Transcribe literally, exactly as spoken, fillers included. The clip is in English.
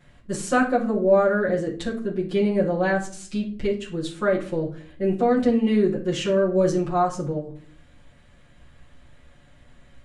The suck of the water as it took the beginning of the last steep pitch was frightful, and Thornton knew that the shore was impossible.